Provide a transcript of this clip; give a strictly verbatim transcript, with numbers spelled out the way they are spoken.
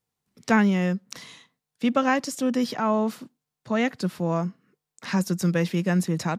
Daniel, wie bereitest du dich auf Projekte vor? Hast du zum Beispiel ganz viel